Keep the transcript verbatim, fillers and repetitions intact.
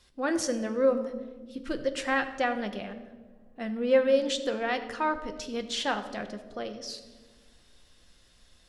Once in the room, he put the trap down again and rearranged the rag carpet he had shoved out of place.